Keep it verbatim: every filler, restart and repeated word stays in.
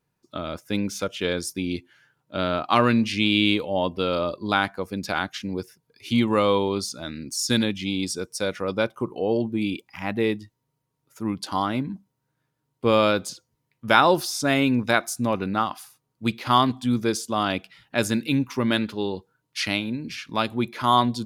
uh, things such as the uh, R N G or the lack of interaction with heroes and synergies, et cetera. That could all be added through time. But Valve's saying that's not enough. We can't do this like as an incremental change. Like we can't